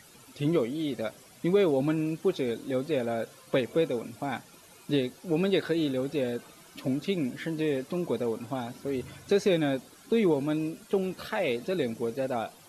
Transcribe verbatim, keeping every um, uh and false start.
挺有意义的，因为我们不只了解了北碚的文化，也我们也可以了解重庆甚至中国的文化，所以这些呢，对于我们中泰这两个国家的